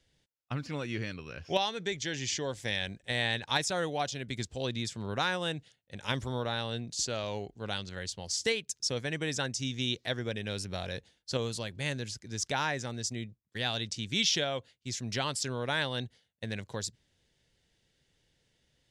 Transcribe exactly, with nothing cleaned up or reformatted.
I'm just going to let you handle this. Well, I'm a big Jersey Shore fan, and I started watching it because Paulie D is from Rhode Island, and I'm from Rhode Island, so Rhode Island's a very small state. So if anybody's on T V, everybody knows about it. So it was like, man, there's this guy's on this new reality T V show. He's from Johnston, Rhode Island, and then, of course,